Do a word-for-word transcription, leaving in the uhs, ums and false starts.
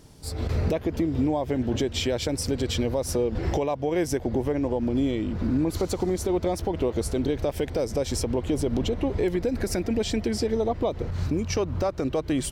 Dacă timp nu avem buget și așa înțelege cineva să colaboreze cu Guvernul României, în speță cu Ministerul Transporturilor, că suntem direct afectați, da, și să blocheze bugetul, evident că se întâmplă și întârzierile la plată. Niciodată în toată istoria